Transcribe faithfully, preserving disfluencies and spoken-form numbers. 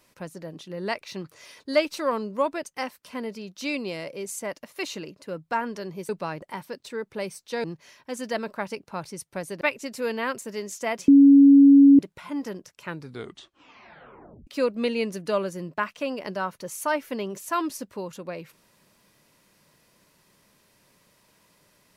presidential election. Later on, Robert F. Kennedy Junior is set officially to abandon his Joe Biden effort to replace Joe Biden as the Democratic Party's president, expected to announce that instead he is an independent candidate. Secured millions of dollars in backing, and after siphoning some support away from